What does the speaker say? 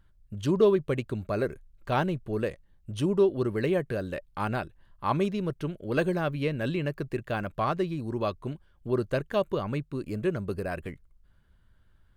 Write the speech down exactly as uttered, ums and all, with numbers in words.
ஜூடோவைப் படிக்கும் பலர், கானைப் போல, ஜூடோ ஒரு விளையாட்டு அல்ல ஆனால் அமைதி மற்றும் உலகளாவிய நல்லிணக்கத்திற்கான பாதையை உருவாக்கும் ஒரு தற்காப்பு அமைப்பு என்று நம்புகிறார்கள்.